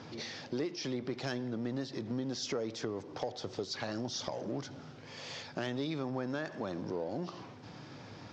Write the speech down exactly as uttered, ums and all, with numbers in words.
literally became the administrator of Potiphar's household. And even when that went wrong,